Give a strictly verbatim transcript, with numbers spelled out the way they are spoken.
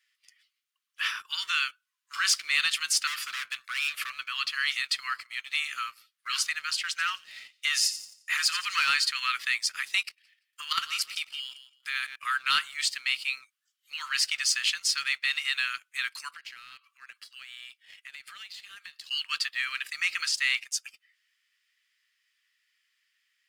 all the risk management stuff that I've been bringing from the military into our community of real estate investors now is has opened my eyes to a lot of things. I think a lot of these people that are not used to making more risky decisions, so they've been in a in a corporate job or an employee, and they've really kind of been told what to do, and if they make a mistake, it's like,